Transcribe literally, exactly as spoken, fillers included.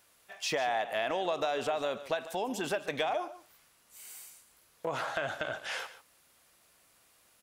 Snapchat and all of those other platforms. Is that the go?